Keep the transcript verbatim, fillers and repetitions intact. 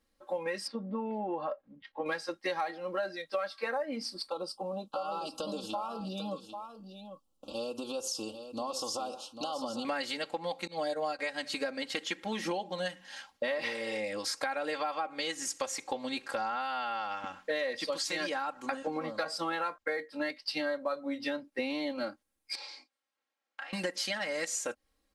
começo do... Começa a ter rádio no Brasil. Então acho que era isso, os caras comunicavam. Ah, então devia. Fadinho, fadinho. É, devia ser. É, Nossa, os... Nossa, não, mano, os... imagina como que não era uma guerra antigamente, é tipo um jogo, né? É, é os caras levavam meses pra se comunicar. É, tipo seriado, a, né? A comunicação mano? Era perto, né? Que tinha bagulho de antena. Ainda tinha essa.